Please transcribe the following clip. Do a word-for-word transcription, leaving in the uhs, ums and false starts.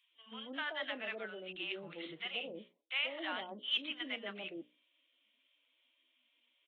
ಮುಂತಾದ ನಗರಗಳೊಂದಿಗೆ ಹೋಲಿಸಿದರೆ ಟೆಹರಾನ್ ಈ ಚಿನ್ನದ ನಗರ